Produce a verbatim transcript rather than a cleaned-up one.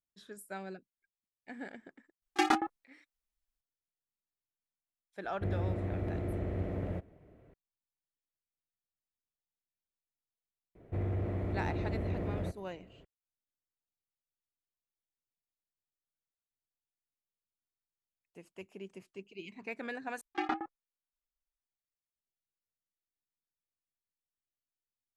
مش في السما، لا. في الارض، اه في الارض عادي. لا، الحاجه دي حجمها مش صغير. تفتكري تفتكري احنا كده كملنا خمس.